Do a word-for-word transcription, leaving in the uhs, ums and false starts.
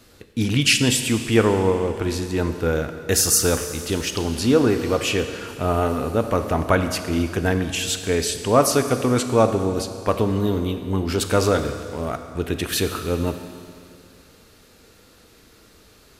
и личностью первого президента СССР, и тем, что он делает, и вообще да, там политика и экономическая ситуация, которая складывалась. Потом ну, не, мы уже сказали вот этих всех